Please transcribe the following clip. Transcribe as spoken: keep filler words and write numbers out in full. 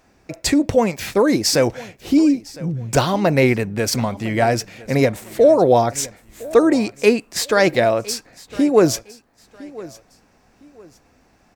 like two point three. So he dominated this month, you guys. And he had four walks, thirty-eight strikeouts. He was, he was